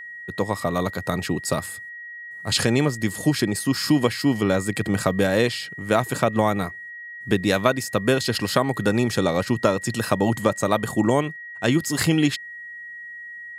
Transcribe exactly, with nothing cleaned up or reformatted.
בתוך החלל הקטן שהוצף. השכנים אז דיווחו שניסו שוב ושוב להזיק את מכבי האש, ואף אחד לא ענה. בדיעבד הסתבר ששלושה מוקדנים של הרשות הארצית לכבאות והצלה בחולון היו צריכים להשתתף